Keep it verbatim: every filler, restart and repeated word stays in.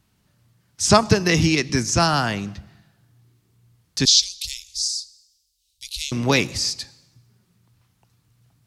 Something that he had designed to showcase became waste.